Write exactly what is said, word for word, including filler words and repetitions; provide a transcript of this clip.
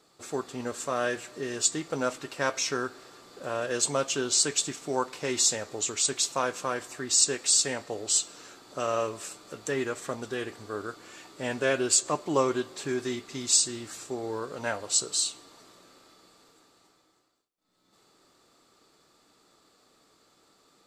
fourteen oh five is deep enough to capture uh, as much as sixty-four K samples, or six five five three six samples of data from the data converter, and that is uploaded to the P C for analysis.